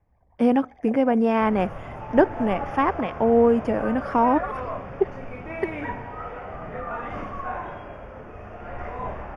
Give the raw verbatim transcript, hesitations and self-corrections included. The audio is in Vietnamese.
Ê, nó tiếng Tây Ban Nha nè, Đức nè, Pháp nè, ôi trời ơi nó khó.